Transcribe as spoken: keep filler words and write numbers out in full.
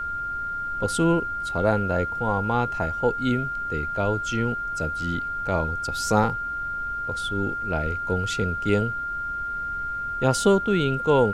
牧师带咱来看马太福音第九章十二到十三。牧师来讲圣经。耶稣对因讲：